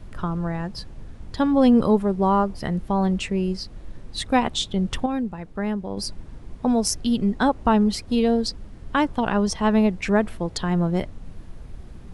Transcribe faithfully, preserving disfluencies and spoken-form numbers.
comrades, tumbling over logs and fallen trees, scratched and torn by brambles, almost eaten up by mosquitoes. I thought I was having a dreadful time of it.